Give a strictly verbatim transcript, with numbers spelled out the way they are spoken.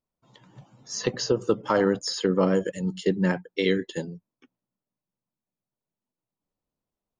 Six of the pirates survive and kidnap Ayrton.